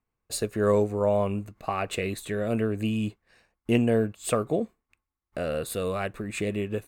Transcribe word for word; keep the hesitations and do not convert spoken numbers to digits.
if you're over on the Podchaser under the Inner Circle. Uh, so I'd appreciate it if